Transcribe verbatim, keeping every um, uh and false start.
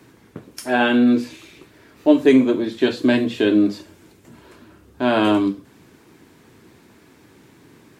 And one thing that was just mentioned, um,